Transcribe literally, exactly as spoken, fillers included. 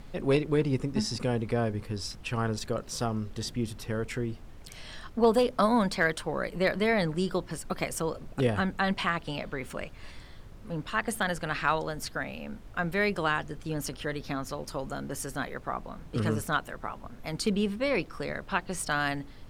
Where, where do you think this is going to go? Because China's got some disputed territory. Well, they own territory. They're they're in legal pos- Okay, so yeah. I'm unpacking it briefly. I mean, Pakistan is going to howl and scream. I'm very glad that the U N Security Council told them this is not your problem, because mm-hmm. it's not their problem. And to be very clear, Pakistan